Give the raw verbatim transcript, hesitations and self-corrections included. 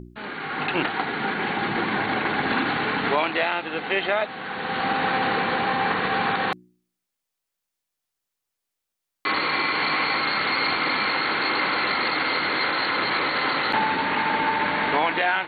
Going down to the fish hut. Going down.